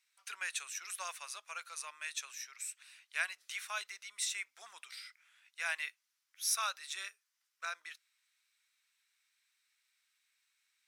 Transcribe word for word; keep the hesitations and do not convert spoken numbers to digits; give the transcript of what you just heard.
arttırmaya çalışıyoruz, daha fazla para kazanmaya çalışıyoruz. Yani DeFi dediğimiz şey bu mudur? Yani sadece ben bir